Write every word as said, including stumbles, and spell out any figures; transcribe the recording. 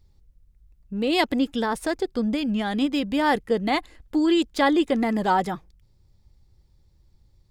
में अपनी क्लासा च तुं'दे ञ्याणे दे ब्यहार कन्नै पूरी चाल्ली कन्नै नराज आं!